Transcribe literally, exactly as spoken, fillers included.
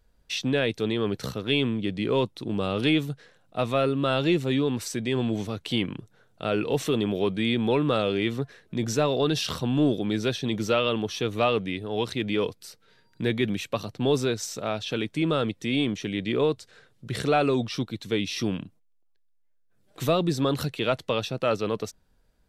שני העיתונים המתחרים, ידיעות ומעריב, אבל מעריב היו המפסידים המובהקים. על עופר נמרודי, מול מעריב, נגזר עונש חמור מזה שנגזר על משה ורדי, עורך ידיעות. נגד משפחת מוזס, השליטים האמיתיים של ידיעות, בכלל לא הוגשו כתבי אישום. כבר בזמן חקירת פרשת האזנות